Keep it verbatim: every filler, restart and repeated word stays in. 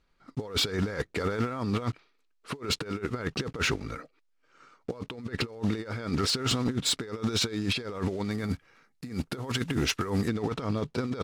vare sig läkare eller andra, föreställer verkliga personer. Och att de beklagliga händelser som utspelade sig i källarvåningen inte har sitt ursprung i något annat än detta.